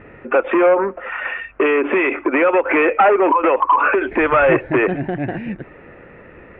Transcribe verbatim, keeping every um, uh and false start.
Eh, sí, digamos que algo conozco el tema este.